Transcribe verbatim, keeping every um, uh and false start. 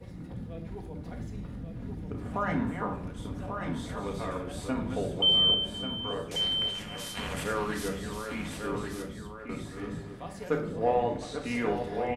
The frame firmness of frames with our simple, with our simple, very good, very good, thick walled steel.